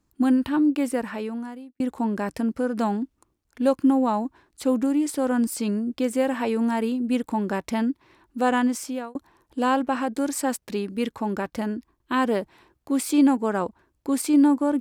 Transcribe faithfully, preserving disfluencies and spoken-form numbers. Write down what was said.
मोनथाम गेजेर हायुंआरि बिरखं गाथोनफोर दं, लखनऊआव चौधुरी चरण सिं गेजेर हायुंआरि बिरखं गाथोन, वाराणसीआव लाल बाहादुर शास्त्री बिरखं गाथोन आरो कुशीनगरआव कुशीनगर